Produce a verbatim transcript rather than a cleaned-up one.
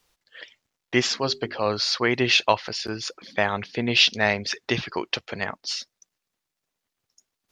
This was because Swedish officers found Finnish names difficult to pronounce.